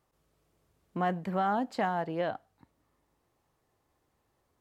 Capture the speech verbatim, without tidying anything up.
Madhvacharya